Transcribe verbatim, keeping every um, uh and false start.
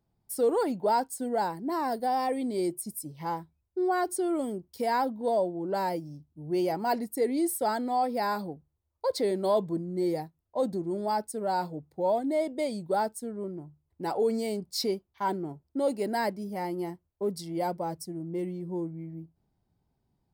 soro igwe atụrụ a na-agagharị n'etiti ha. Nwa atụrụ nke agụ owulu a yi uwe ya malitere iso anụ ọhịa ahụ. O chere na ọ bụ nne ya. O duru nwa atụrụ ahụ pụọ n'ebe igwe atụrụ nọ na onye nche ha nọ. N'oge na-adịghị anya, o jiri ya bụ atụrụ mere ihe oriri.